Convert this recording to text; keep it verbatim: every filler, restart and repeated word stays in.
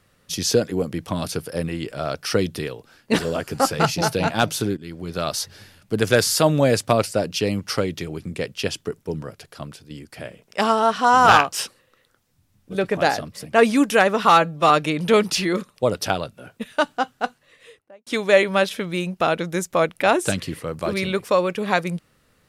She certainly won't be part of any uh, trade deal, is all I can say. She's staying absolutely with us. But if there's some way as part of that Jane trade deal we can get Jasprit Bumrah to come to the U K. Aha! That Look at that. Something. Now you drive a hard bargain, don't you? What a talent, though. Thank you very much for being part of this podcast. Thank you for inviting me. We look forward to having